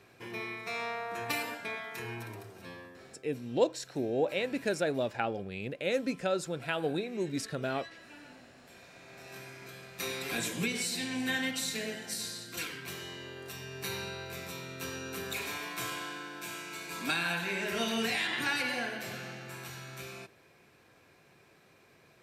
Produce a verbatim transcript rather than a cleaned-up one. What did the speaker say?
It looks cool, and because I love Halloween, and because when Halloween movies come out, as risen and it sets, my little empire.